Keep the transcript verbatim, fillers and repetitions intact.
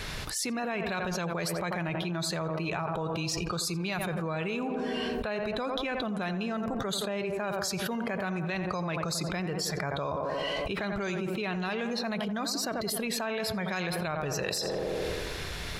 Σήμερα η τράπεζα Westpac ανακοίνωσε ότι από τις είκοσι μία Φεβρουαρίου τα επιτόκια των δανείων που προσφέρει θα αυξηθούν κατά μηδέν κόμμα είκοσι πέντε τοις εκατό. Είχαν προηγηθεί ανάλογες ανακοινώσεις από τις τρεις άλλες μεγάλες τράπεζες.